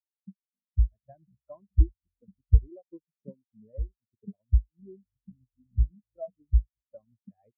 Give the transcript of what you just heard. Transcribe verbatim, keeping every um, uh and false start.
Bei dem ist es ganz wichtig, dass die Gorilla-Position vom Rail und der Landung und die Eintragung dann bereit